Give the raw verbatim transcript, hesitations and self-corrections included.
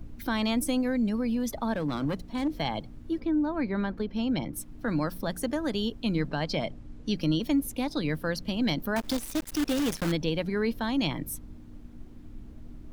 Financing your new or used auto loan with PenFed, you can lower your monthly payments for more flexibility in your budget. You can even schedule your first payment for up to sixty days from the date of your refinance.